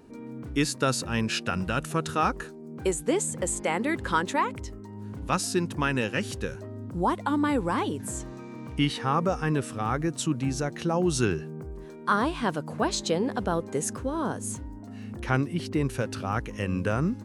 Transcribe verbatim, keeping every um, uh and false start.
Ist das ein Standardvertrag? Is this a standard contract? Was sind meine Rechte? What are my rights? Ich habe eine Frage zu dieser Klausel. I have a question about this clause. Kann ich den Vertrag ändern?